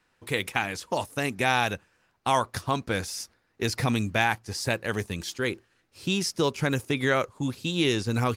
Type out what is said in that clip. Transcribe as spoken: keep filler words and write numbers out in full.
Okay, guys. Oh, thank God our compass is coming back to set everything straight. He's still trying to figure out who he is and how